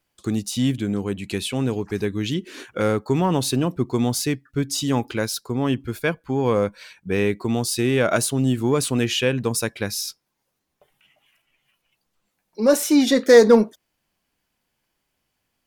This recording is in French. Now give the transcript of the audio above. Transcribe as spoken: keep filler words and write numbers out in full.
cognitive, de neuroéducation, neuropédagogie. Heu, comment un enseignant peut commencer petit en classe? Comment il peut faire pour, heu, beh, commencer à son niveau, à son échelle dans sa classe? Moi, si j'étais donc